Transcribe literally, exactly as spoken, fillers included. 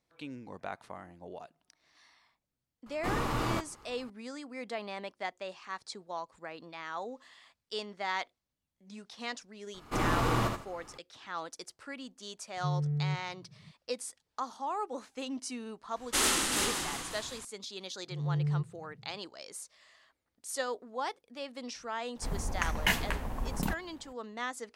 or backfiring or what? There is a really weird dynamic that they have to walk right now, in that you can't really doubt Ford's account. It's pretty detailed, and it's a horrible thing to publicly say that, especially since she initially didn't want to come forward anyways. So what they've been trying to establish, and it's turned into a massive